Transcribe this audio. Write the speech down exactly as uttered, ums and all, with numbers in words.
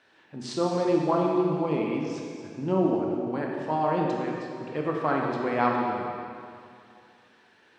and so many winding ways that no one who went far into it could ever find his way out again.